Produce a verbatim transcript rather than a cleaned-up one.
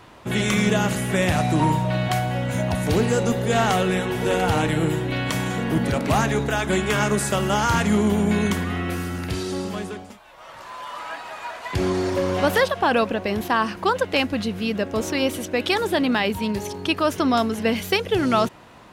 Virar feto, a folha do calendário, o trabalho pra ganhar um salário. Você já parou pra pensar quanto tempo de vida possui esses pequenos animaizinhos que costumamos ver sempre no nosso